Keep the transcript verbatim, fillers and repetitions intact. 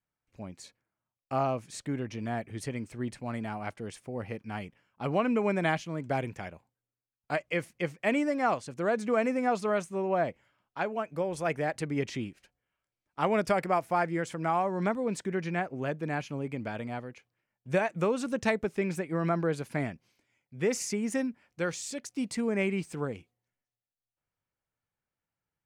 points of Scooter Gennett, who's hitting three twenty now after his four-hit night. I want him to win the National League batting title. Uh, if if anything else, if the Reds do anything else the rest of the way, I want goals like that to be achieved. I want to talk about five years from now. Remember when Scooter Gennett led the National League in batting average? That those are the type of things that you remember as a fan. This season, they're sixty-two and eighty-three.